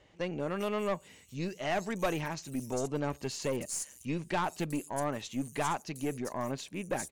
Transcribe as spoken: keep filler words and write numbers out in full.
thing. No, no, no, no, no. You, everybody has to be bold enough to say it. You've got to be honest. You've got to give your honest feedback.